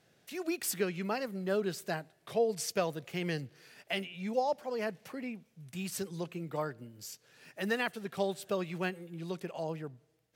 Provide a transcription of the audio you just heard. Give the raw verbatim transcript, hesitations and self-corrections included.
A few weeks ago, you might have noticed that cold spell that came in, and you all probably had pretty decent-looking gardens. And then after the cold spell, you went and you looked at all your